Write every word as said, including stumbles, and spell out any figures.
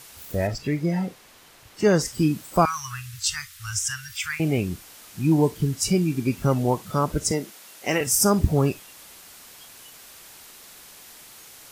Faster yet? Just keep following the checklist and the training. You will continue to become more competent, and at some point,